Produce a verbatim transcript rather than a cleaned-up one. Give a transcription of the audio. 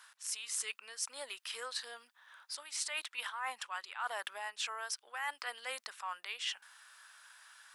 Seasickness nearly killed him, so he stayed behind while the other adventurers went and laid the foundation.